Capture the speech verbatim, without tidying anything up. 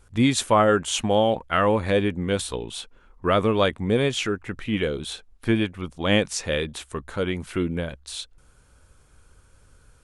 These fired small, arrow-headed missiles, rather like miniature torpedoes, fitted with lance heads for cutting through nets.